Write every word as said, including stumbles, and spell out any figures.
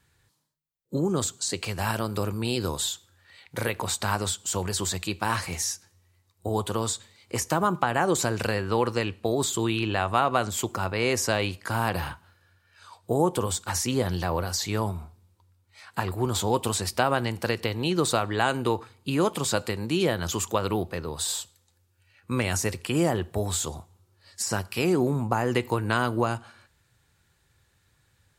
Unos se quedaron dormidos, recostados sobre sus equipajes. Otros estaban parados alrededor del pozo y lavaban su cabeza y cara. Otros hacían la oración. Algunos otros estaban entretenidos hablando y otros atendían a sus cuadrúpedos. Me acerqué al pozo, saqué un balde con agua